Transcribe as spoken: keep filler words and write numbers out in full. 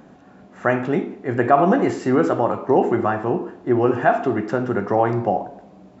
Frankly if the government is serious about a growth revival it will have to return to the drawing board